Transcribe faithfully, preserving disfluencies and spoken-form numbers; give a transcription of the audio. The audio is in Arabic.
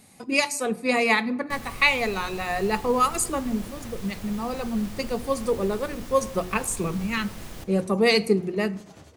بيحصل فيها يعني بنتحايل على، لا هو اصلا الفستق احنا ما ولا منتجه فستق ولا غير الفستق اصلا يعني. هي طبيعه البلاد